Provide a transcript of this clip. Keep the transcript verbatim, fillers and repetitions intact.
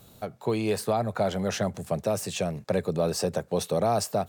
koji je stvarno, kažem, još jedan put fantastičan, preko dvadeset posto rasta.